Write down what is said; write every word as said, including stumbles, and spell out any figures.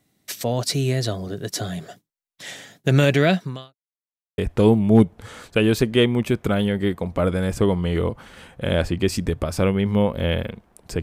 forty years old at the time. The murderer, Mark... Es todo un mood. O sea, yo sé que hay muchos extraños que comparten esto conmigo. Eh, así que si te pasa lo mismo, eh, sé